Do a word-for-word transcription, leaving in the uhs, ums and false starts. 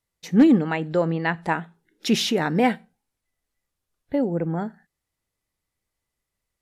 nu-i numai domina ta, ci și a mea. Pe urmă